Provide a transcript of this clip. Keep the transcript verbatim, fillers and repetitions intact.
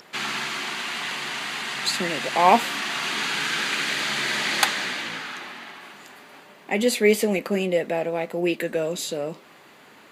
Turn it off. I just recently cleaned it about like a week ago, so